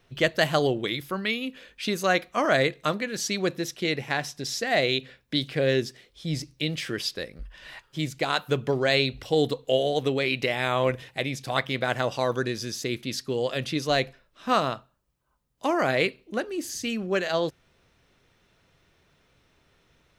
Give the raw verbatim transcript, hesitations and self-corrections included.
get the hell away from me. She's like, all right, I'm going to see what this kid has to say because he's interesting. He's got the beret pulled all the way down and he's talking about how Harvard is his safety school. And she's like, huh, all right, let me see what else.